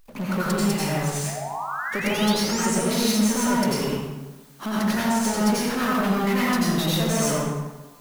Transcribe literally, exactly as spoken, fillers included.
Concluded Tales. The Date Exhibition Society. Hunt Class Delta Power on Countermeasure Vessel.